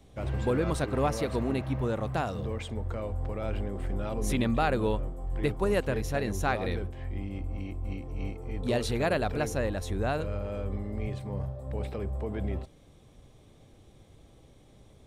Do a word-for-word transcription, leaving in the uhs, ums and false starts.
Volvemos a Croacia como un equipo derrotado. Sin embargo, después de aterrizar en Zagreb y al llegar a la plaza de la ciudad,